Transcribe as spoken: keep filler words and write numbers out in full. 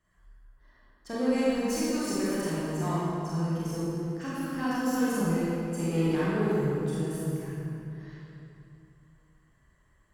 저녁에 그 친구 집에서 자면서 저는 계속 카프카 소설을 서는 제게 양호를 들고 졸았습니다.